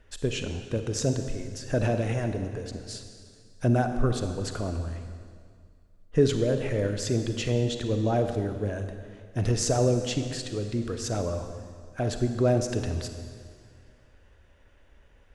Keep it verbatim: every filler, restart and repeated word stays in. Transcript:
suspicion that the Centipedes had had a hand in the business, and that person was Conway. His red hair seemed to change to a livelier red, and his sallow cheeks to a deeper sallow, as we glanced at him.